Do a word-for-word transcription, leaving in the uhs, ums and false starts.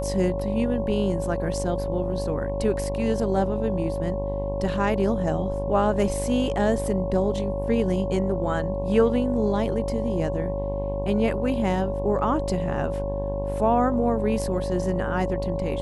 to, to human beings like ourselves will resort, to excuse a love of amusement, to hide ill health, while they see us indulging freely in the one, yielding lightly to the other, and yet we have, or ought to have, far more resources in either temptation.